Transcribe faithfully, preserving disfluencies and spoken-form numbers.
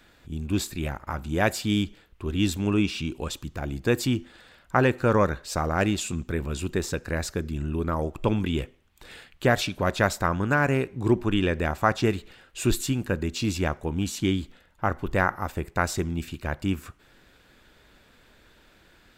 industria aviației, turismului și ospitalității, ale căror salarii sunt prevăzute să crească din luna octombrie. Chiar și cu această amânare, grupurile de afaceri susțin că decizia Comisiei ar putea afecta semnificativ